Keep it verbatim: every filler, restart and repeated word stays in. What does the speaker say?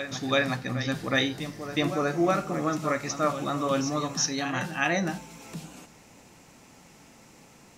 jugar en la que nos dé por ahí tiempo de jugar. Como ven, por aquí estaba jugando el modo que se llama Arena.